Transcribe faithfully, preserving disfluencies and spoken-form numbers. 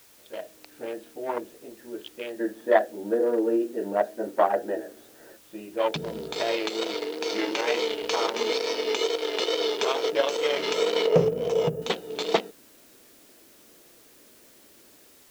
that transforms into a standard set literally in less than five minutes. So you go from saying your nice cocktail game